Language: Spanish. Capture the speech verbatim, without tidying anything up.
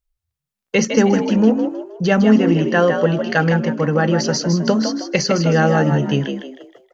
Este último, ya muy debilitado políticamente por varios asuntos, es obligado a dimitir.